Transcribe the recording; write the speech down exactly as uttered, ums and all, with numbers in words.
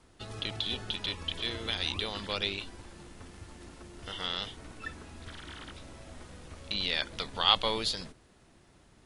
Do, do, do, do, do, do. How you doing, buddy? Uh-huh. Yeah, the Robos and